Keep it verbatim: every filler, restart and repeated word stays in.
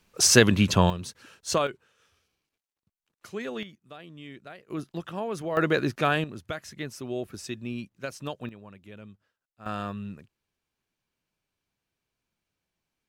seventy times. So clearly they knew. They it was Look, I was worried about this game. It was backs against the wall for Sydney. That's not when you want to get them. Um,